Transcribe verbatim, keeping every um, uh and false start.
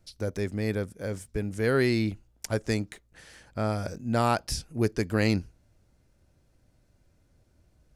that they've made have, have been very, I think, uh, not with the grain.